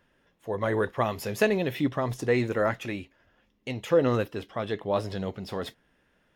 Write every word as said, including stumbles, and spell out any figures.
for My Word prompts. I'm sending in a few prompts today that are actually internal if this project wasn't an open source.